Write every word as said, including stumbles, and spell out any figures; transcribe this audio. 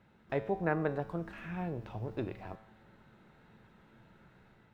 ไอ้พวกนั้นมันจะค่อนข้างท้องอืดครับ